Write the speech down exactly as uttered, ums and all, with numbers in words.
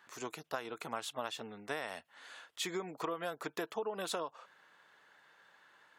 부족했다 이렇게 말씀을 하셨는데 지금 그러면 그때 토론에서